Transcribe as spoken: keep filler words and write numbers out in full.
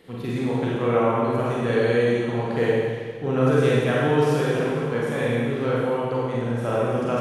muchísimo, que el programa es muy fácil de ver y como que uno se siente a gusto y es algo que puedes tener incluso de fondo mientras estás haciendo otras